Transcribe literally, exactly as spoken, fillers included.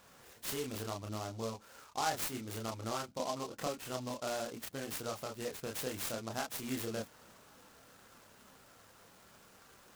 see him as a number nine. Well, I see him as a number nine, but I'm not the coach and I'm not uh, experienced enough to have the expertise, so perhaps he is a left